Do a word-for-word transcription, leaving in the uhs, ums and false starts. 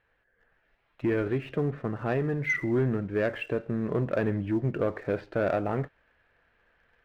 Die Errichtung von Heimen, Schulen und Werkstätten und einem Jugendorchester erlangte